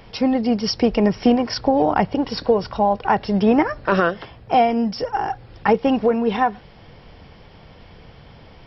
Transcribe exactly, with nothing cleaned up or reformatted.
opportunity to speak in a Phoenix school. I think the school is called Atadina. Uh-huh. And uh, I think when we have